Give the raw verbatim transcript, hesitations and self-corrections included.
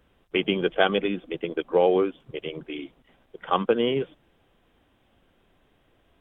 meeting the families, meeting the growers, meeting the, the companies.